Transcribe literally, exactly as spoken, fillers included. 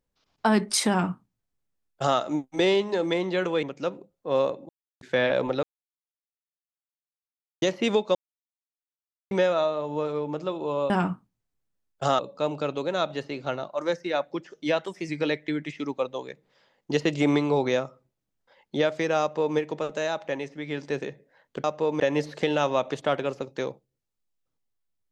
अच्छा। हाँ, main main जड़ वही मतलब अ, फै मतलब जैसे ही वो कम मैं अ, वो मतलब अ, हाँ। हाँ, कम कर दोगे ना आप जैसे ही खाना और वैसे ही आप कुछ या तो फिजिकल एक्टिविटी शुरू कर दोगे, जैसे जिमिंग हो गया या फिर आप मेरे को पता है आप टेनिस भी खेलते थे, तो आप टेनिस खेलना वापस स्टार्ट कर सकते हो।